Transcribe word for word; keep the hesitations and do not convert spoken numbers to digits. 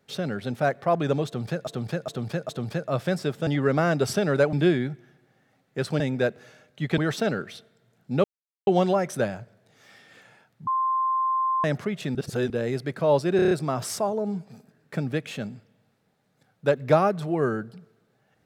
sinners. In fact, probably the most offensive thing you remind a sinner that we do is when that you can, we are sinners. No one likes that. I am preaching this today is because it is my solemn conviction that God's Word